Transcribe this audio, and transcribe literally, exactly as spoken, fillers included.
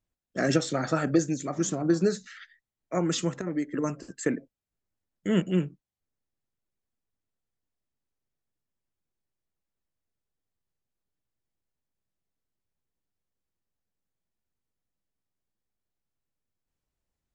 يعني شخص مع صاحب بيزنس ومع فلوس ومع بيزنس، اه مش مهتم بيك اللي هو انت تتفلق. امم